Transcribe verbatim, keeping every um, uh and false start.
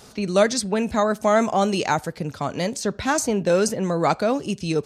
the largest wind power farm on the African continent, surpassing those in Morocco, Ethiopia,